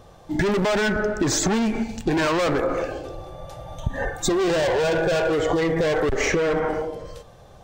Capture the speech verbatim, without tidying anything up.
Peanut butter is sweet, and I love it. So we have red peppers, green peppers, shrimp,